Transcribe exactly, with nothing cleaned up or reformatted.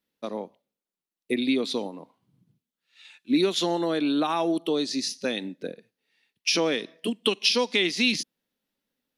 sarò e l'io sono. L'io sono è l'autoesistente, cioè tutto ciò che esiste